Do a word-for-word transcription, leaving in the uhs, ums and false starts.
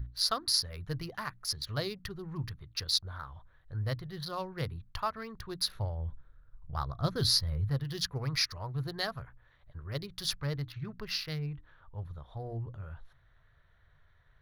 Some say that the axe is laid to the root of it just now, and that it is already tottering to its fall, while others say that it is growing stronger than ever, and ready to spread its upas shade over the whole earth.